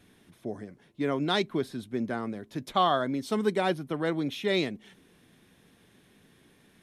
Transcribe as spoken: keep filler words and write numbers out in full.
for him. You know, Nyquist has been down there. Tatar. I mean, some of the guys at the Red Wings, Sheahan.